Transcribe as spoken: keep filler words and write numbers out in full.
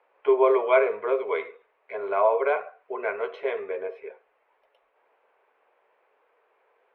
Tuvo lugar en Broadway, en la obra Una noche en Venecia.